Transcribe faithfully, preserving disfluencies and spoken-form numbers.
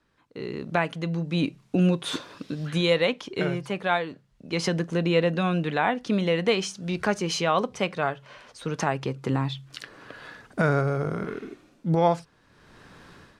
e, belki de bu bir umut diyerek evet. e, tekrar yaşadıkları yere döndüler. Kimileri de eş, birkaç eşya alıp tekrar Sur'u terk ettiler. Ee, bu hafta